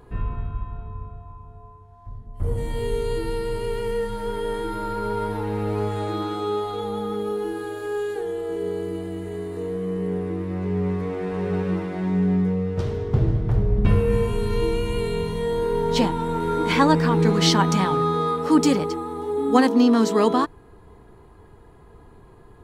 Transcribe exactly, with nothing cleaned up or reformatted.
Jen, the helicopter was shot down. Who did it? One of Nemo's robots?